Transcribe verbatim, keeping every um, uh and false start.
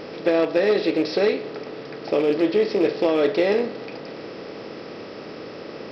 valve there, as you can see. So I'm reducing the flow again.